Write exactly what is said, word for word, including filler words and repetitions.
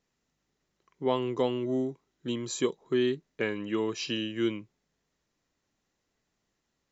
Wang Gungwu Lim Seok Hui and Yeo Shih Yun